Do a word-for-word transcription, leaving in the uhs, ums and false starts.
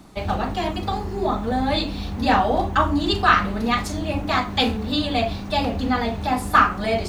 แต่ว่าแกไม่ต้องห่วงเลยเดี๋ยวเอางี้ดีกว่าเดี๋ยววันนี้ฉันเลี้ยงแกเต็มที่เลยแกอยากกินอะไรแกสั่งเลยเดี๋ยว